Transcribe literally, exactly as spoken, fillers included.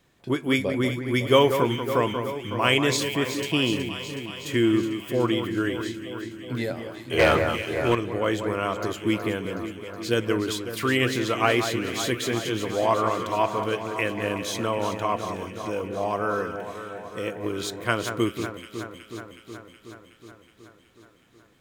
We we, we, we go from, from minus fifteen to forty degrees. Yeah. Yeah. yeah. One of the boys went out this weekend and said there was three inches of ice and there's six inches of water on top of it, and then snow on top of the, the water. And it was kind of spooky.